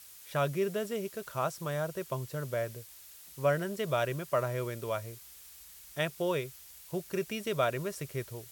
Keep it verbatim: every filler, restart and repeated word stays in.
शागिर्द जे हिक ख़ासि मयार ते पहुचण बैदि, वर्णनि जे बारे में पढ़ायो वेंदो आहे, ऐं पोइ हू कृति जे बारे में सिखे थो।